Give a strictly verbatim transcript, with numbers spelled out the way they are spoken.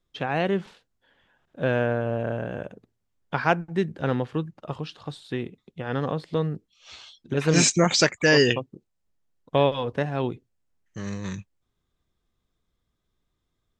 مش عارف آه، احدد انا المفروض اخش تخصص ايه. يعني انا اصلا لازم حاسس نفسك تايه. اتخصص. اه تاه اوي. مم.